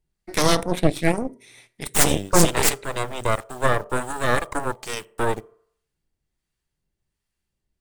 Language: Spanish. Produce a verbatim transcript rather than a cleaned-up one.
cada posesión está Sí, si no se dispuesta. pone a mirar jugar por jugar, como que por